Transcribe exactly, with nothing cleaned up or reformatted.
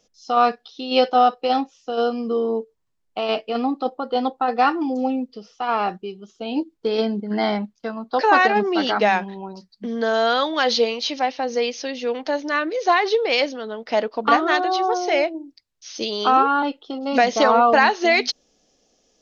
Só que eu tava pensando, é, eu não tô podendo pagar muito, sabe? Você entende, né? Que eu não tô Claro, podendo pagar amiga. muito. Não, a gente vai fazer isso juntas na amizade mesmo. Eu não quero cobrar nada de você. Ah, Sim, ai, que vai ser um legal. prazer Então,